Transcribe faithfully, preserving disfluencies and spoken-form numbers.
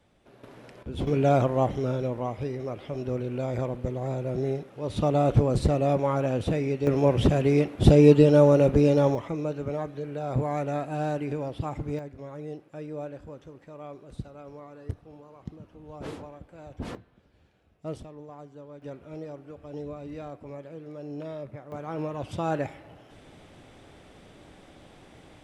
بسم الله الرحمن الرحيم. الحمد لله رب العالمين، والصلاة والسلام على سيد المرسلين سيدنا ونبينا محمد بن عبد الله وعلى آله وصحبه أجمعين. أيها الإخوة الكرام، السلام عليكم ورحمة الله وبركاته. أسأل الله عز وجل أن يرزقني وإياكم العلم النافع والعمل الصالح.